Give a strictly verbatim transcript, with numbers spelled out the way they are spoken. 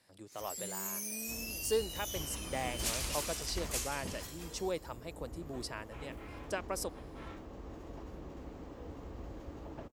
อยู่ตลอดเวลาซึ่งถ้าเป็นสีแดงเนาะเขาก็จะเชื่อกันว่าจะยิ่งช่วยทำให้คนที่บูชานั้นเนี่ยจะประสบ